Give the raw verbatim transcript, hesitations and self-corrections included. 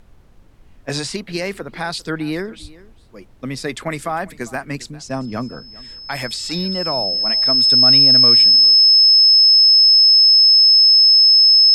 As a C P A for the past thirty years, wait, let me say twenty-five because that makes me sound younger. I have seen it all when it comes to money and emotions.